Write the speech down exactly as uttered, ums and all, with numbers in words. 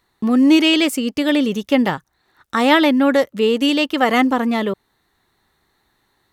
മുൻനിരയിലെ സീറ്റുകളിൽ ഇരിക്കണ്ടാ. അയാൾ എന്നോട് വേദിയിലേക്ക് വരാൻ പറഞ്ഞാലോ.